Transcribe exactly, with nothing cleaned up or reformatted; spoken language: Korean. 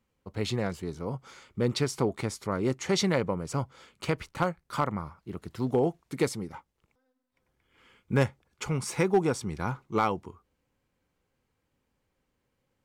배신의 한 수에서 맨체스터 오케스트라의 최신 앨범에서 캐피탈 카르마 이렇게 두 곡 듣겠습니다. 네, 총 세 곡이었습니다. 라우브.